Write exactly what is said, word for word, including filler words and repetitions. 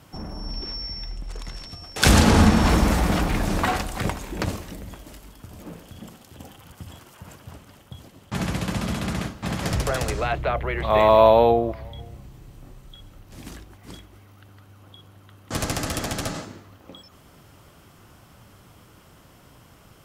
Friendly, last operator standing. Oh.